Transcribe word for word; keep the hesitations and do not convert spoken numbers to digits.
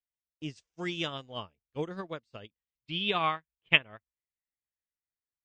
is free online. Go to her website, D R Kenner.